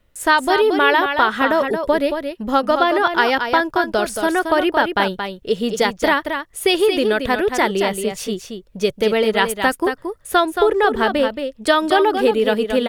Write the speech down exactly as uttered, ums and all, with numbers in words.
ସାବରିମାଳା ପାହାଡ଼ ଉପରେ ଭଗବାନ ଆୟାପ୍ପାଙ୍କ ଦର୍ଶନ କରିବା ପାଇଁ ଏହି ଯାତ୍ରା ସେହି ଦିନଠାରୁ ଚାଲି ଆସିଛି, ଯେତେବେଳେ ରାସ୍ତାକୁ ସମ୍ପୂର୍ଣ୍ଣ ଭାବେ ଜଙ୍ଗଲ ଘେରି ରହିଥିଲା।